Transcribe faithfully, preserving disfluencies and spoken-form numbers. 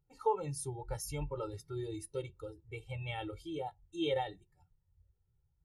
Es joven su vocación por los estudios históricos de genealogía y heráldica.